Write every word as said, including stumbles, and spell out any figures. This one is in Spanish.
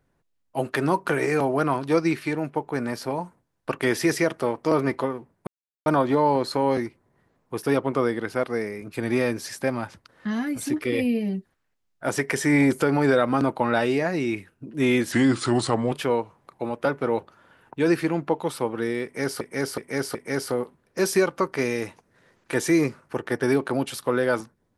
Aunque no creo, bueno, yo difiero un poco en eso, porque sí es cierto, todos mi, co- bueno, yo soy, o estoy a punto de egresar de ingeniería en sistemas, Ay, así que, súper. así que sí estoy muy de la mano con la I A y, y sí se usa mucho como tal, pero yo difiero un poco sobre eso, eso, eso, eso. Es cierto que, que sí, porque te digo que muchos colegas